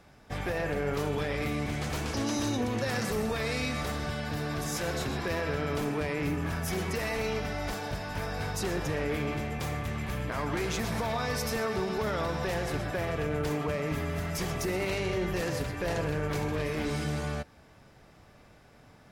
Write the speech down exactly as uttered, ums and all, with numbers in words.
Better way. Ooh, there's a way. Such a better way. Today, today. Now raise your voice, tell the world there's a better way. Today, there's a better way.